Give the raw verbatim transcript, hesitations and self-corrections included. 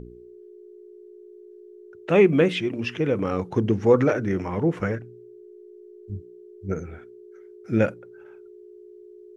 طيب ماشي، ايه المشكلة؟ مع كوت ديفوار لا دي معروفة يعني. لا لا.